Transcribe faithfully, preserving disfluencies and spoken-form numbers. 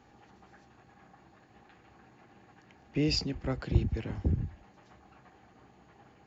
песня про крипера